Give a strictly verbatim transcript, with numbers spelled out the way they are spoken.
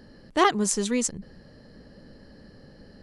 That was his reason.